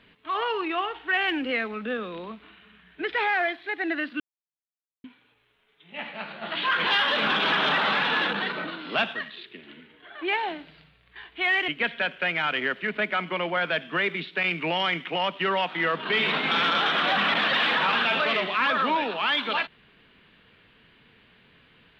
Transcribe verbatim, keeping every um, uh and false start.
Oh, your friend here will do. Mister Harris, slip into this... Leopard skin? Yes. Here it is. Get that thing out of here. If you think I'm going to wear that gravy-stained loincloth, you're off of your beat. I'm not going to... I will. I ain't going to...